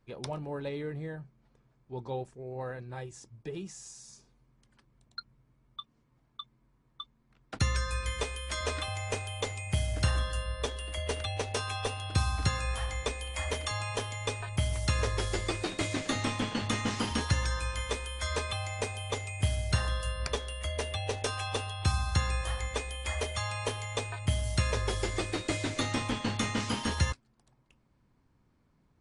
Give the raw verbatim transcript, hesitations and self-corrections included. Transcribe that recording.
Get one more layer in here. We'll go for a nice bass.